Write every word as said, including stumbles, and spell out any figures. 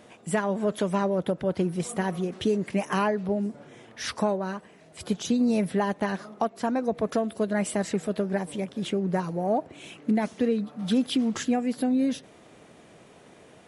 Zaowocowało to po tej wystawie. Piękny album, szkoła w Tyczynie w latach, od samego początku, od najstarszej fotografii, jakiej się udało, na której dzieci, uczniowie są już